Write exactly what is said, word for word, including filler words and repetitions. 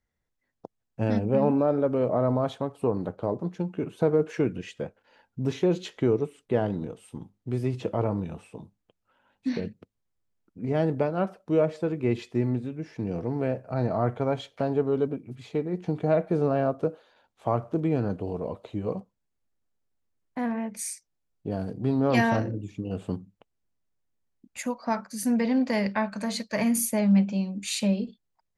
Hı Ee, ve hı. onlarla böyle arama açmak zorunda kaldım. Çünkü sebep şuydu işte. Dışarı çıkıyoruz, gelmiyorsun. Bizi hiç aramıyorsun. İşte yani ben artık bu yaşları geçtiğimizi düşünüyorum ve hani arkadaşlık bence böyle bir, bir şey değil. Çünkü herkesin hayatı farklı bir yöne doğru akıyor. Evet. Yani bilmiyorum, Ya sen ne düşünüyorsun? çok haklısın. Benim de arkadaşlıkta en sevmediğim şey.